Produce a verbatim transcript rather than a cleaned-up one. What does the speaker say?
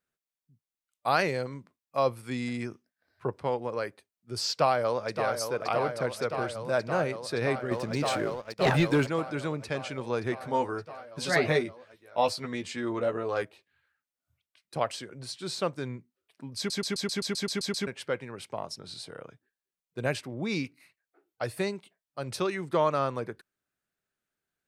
I am of the propo like the style, I guess, that I would touch that person that night. Say, hey, great to meet you. Yeah. If you. There's no, there's no intention of like, hey, come over. It's just right. like, hey, awesome to meet you. Whatever. Like, talk to you. It's just something super, super, super, super, super, super, super expecting a response necessarily. The next week, I think until you've gone on like a